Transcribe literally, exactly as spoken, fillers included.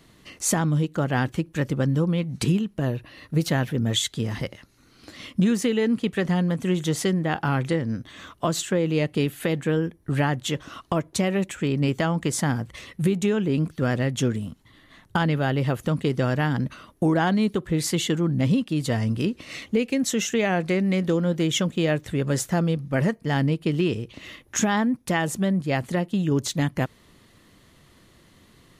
सामूहिक और आर्थिक प्रतिबंधों में ढील पर विचार विमर्श किया है। न्यूजीलैंड की प्रधानमंत्री जसिंडा आर्डर्न ऑस्ट्रेलिया के फेडरल, राज्य और टेरिटरी नेताओं के साथ वीडियो लिंक द्वारा जुड़ी। आने वाले हफ्तों के दौरान उड़ानें तो फिर से शुरू नहीं की जाएंगी, लेकिन सुश्री आर्डर्न ने दोनों देशों की अर्थव्यवस्था में बढ़त लाने के लिए ट्रांस-टास्मैन यात्रा की योजना का